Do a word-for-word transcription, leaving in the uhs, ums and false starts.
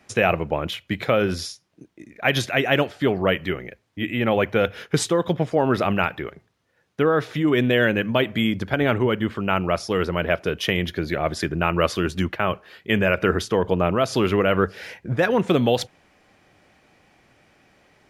stay out of a bunch because I just I, I don't feel right doing it. You, you know, like the historical performers, I'm not doing. There are a few in there, and it might be, depending on who I do for non-wrestlers, I might have to change because you know, obviously the non-wrestlers do count in that if they're historical non-wrestlers or whatever. That one, for the most